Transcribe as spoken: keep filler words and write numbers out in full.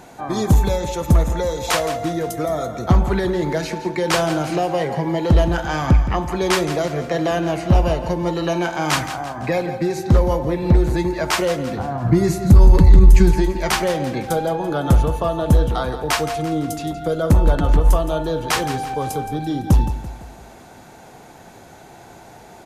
Be flesh of my flesh, I'll be your blood. I'm pulling in, I should get lana, flava, comelana. I'm pulling in, I get lana, flava, comelana. Girl, be slower when losing a friend. Be slow in choosing a friend. Pela wungana zofana lezi ay opportunity. Pela wungana zofana lezi irresponsibility.